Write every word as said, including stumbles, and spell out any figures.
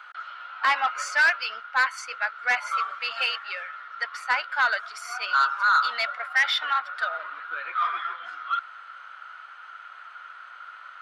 I'm observing passive-aggressive behavior, the psychologist said, uh-huh. in a professional tone.